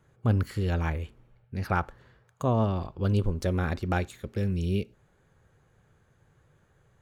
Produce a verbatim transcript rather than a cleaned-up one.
มันคืออะไรนะครับก็วันนี้ผมจะมาอธิบายเกี่ยวกับเรื่องนี้